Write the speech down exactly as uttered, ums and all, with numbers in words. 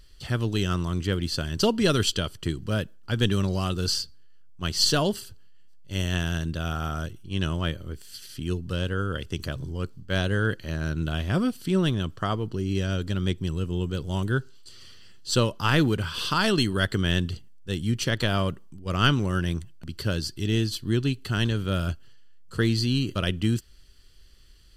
heavily on longevity science. There'll be other stuff too, but I've been doing a lot of this myself, and, uh, you know, I, I feel better. I think I look better, and I have a feeling I'm probably uh, going to make me live a little bit longer. So I would highly recommend that you check out what I'm learning, because it is really kind of uh, crazy, but I do